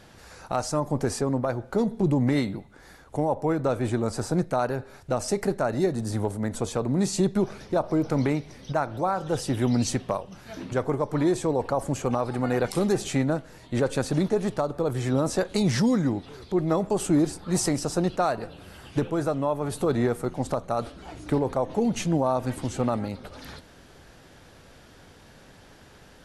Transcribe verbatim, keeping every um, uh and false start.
A ação aconteceu no bairro Campo do Meio, com o apoio da Vigilância Sanitária, da Secretaria de Desenvolvimento Social do município e apoio também da Guarda Civil Municipal. De acordo com a polícia, o local funcionava de maneira clandestina e já tinha sido interditado pela Vigilância em julho por não possuir licença sanitária. Depois da nova vistoria, foi constatado que o local continuava em funcionamento.